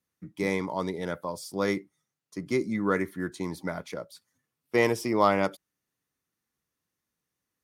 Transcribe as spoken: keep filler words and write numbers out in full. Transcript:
game on the N F L slate to get you ready for your team's matchups. Fantasy lineups.